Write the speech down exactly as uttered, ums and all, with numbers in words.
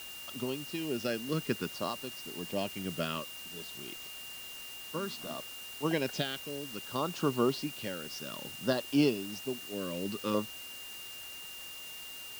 going to as I look at the topics that we're talking about this week. First up, we're going to tackle the controversy carousel that is the world of